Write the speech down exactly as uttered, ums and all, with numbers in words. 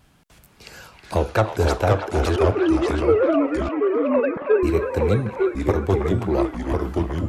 El cap d'estat és òptic directament per vot popular.